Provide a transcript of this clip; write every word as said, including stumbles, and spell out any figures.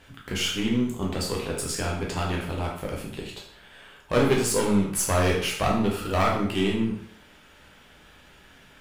geschrieben und das wurde letztes Jahr im Bethanien Verlag veröffentlicht. Heute wird es um zwei spannende Fragen gehen,